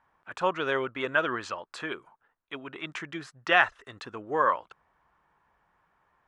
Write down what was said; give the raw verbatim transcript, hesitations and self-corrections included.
I told her there would be another result, too. It would introduce death into the world.